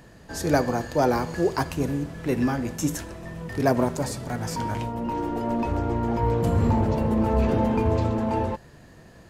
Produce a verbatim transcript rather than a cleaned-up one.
ce laboratoire-là pour acquérir pleinement le titre de laboratoire supranational.